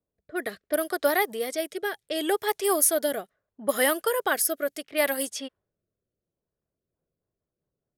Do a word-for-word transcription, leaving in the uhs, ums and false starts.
ପାର୍ଥ ଡାକ୍ତରଙ୍କ ଦ୍ୱାରା ଦିଆଯାଇଥିବା ଏଲୋପାଥି ଔଷଧର ଭୟଙ୍କର ପାର୍ଶ୍ୱ ପ୍ରତିକ୍ରିୟା ରହିଛି।